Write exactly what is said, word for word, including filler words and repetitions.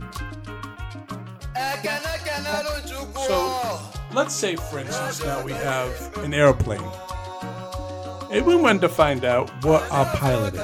So, let's say, for instance, now we have an airplane. And we wanted to find out what our pilot is.